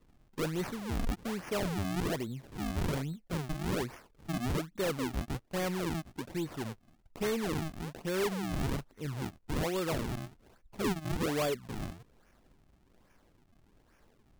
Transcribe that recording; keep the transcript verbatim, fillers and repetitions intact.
When Missus Lucas saw him wedding, king and divorce, he looked over the family institution, came in and carried him in his forward arms, taking the white bird.